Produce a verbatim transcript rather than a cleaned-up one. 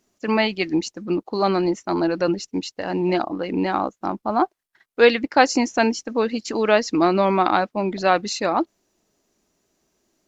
araştırmaya girdim, işte bunu kullanan insanlara danıştım, işte hani ne alayım, ne alsam falan. Böyle birkaç insan işte böyle hiç uğraşma, normal iPhone güzel bir şey al.